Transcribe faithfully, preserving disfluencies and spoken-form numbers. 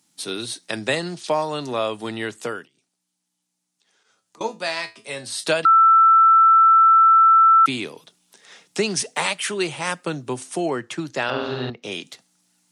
and then fall in love when you're thirty. Go back and study field. Things actually happened before two thousand eight.